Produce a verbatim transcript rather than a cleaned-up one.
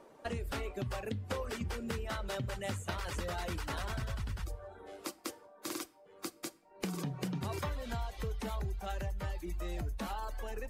अरे फेक पर थोड़ी दुनिया में मने सांस आई ना, बनना तो चाहूं थारा मैं भी देवता, पर